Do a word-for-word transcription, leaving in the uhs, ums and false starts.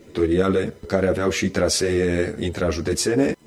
care aveau și trasee intrajudețene.